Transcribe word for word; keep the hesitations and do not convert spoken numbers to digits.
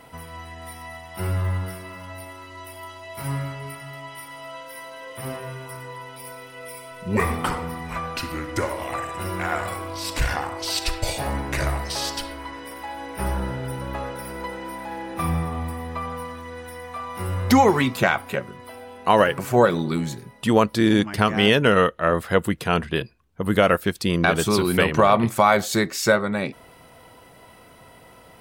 Welcome to the Die As Cast podcast. Do a recap, Kevin. All right, before I lose it. Do you want to oh count God. me in, or, or have we counted in? Have we got our fifteen minutes Absolutely, of fame? Absolutely, no problem. Already? Five, six, seven, eight.